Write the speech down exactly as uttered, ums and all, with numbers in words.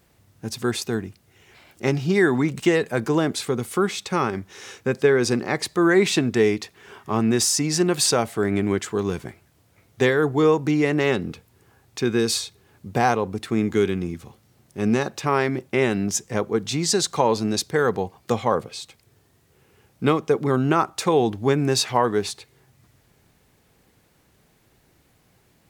That's verse thirty. And here we get a glimpse for the first time that there is an expiration date on this season of suffering in which we're living. There will be an end to this battle between good and evil. And that time ends at what Jesus calls in this parable the harvest. Note that we're not told when this harvest